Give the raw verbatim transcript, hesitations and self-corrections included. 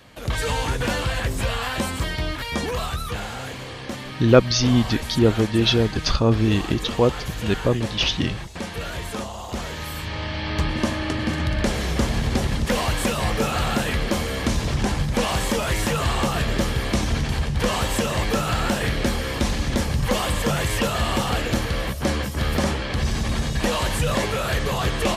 L'abside, qui avait déjà des travées étroites, n'est pas modifiée.